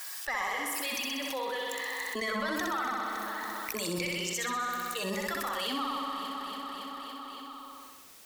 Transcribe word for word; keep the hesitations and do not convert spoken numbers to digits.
Parents മീറ്റിംഗിന് പോകൽ നിർബന്ധമാണോ? നിന്റെ ടീച്ചർമാർ എന്തൊക്കെ പറയുമോ?